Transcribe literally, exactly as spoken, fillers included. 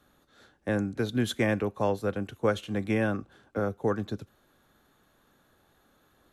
And this new scandal calls that into question again, uh, according to the